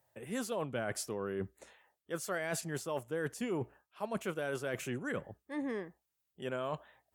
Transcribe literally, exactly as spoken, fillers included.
his own backstory, you have to start asking yourself there too, how much of that is actually real? Mm-hmm. You know?